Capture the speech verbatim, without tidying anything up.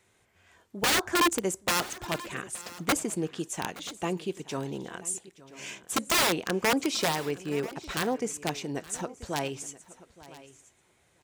Welcome to this Barks podcast. This is Nikki Tudge. Thank you for joining us. Today, I'm going to share with you a panel discussion that took place